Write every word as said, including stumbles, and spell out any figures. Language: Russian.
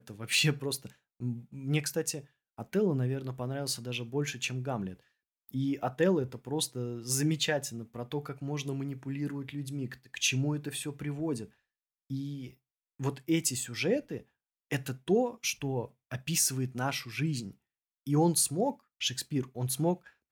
Это вообще просто... Мне, кстати, Отелло, наверное, понравился даже больше, чем Гамлет. И Отелло это просто замечательно про то, как можно манипулировать людьми, к, к чему это все приводит. И вот эти сюжеты – это то, что описывает нашу жизнь. И он смог, Шекспир, он смог